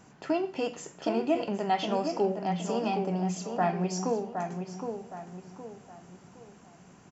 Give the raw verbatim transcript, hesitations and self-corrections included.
Twin Peaks Canadian International School and Saint Anthony's Primary School.